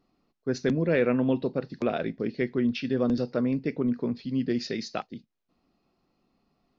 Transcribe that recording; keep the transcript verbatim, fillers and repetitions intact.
Queste mura erano molto particolari poiché coincidevano esattamente con i confini dei sei stati.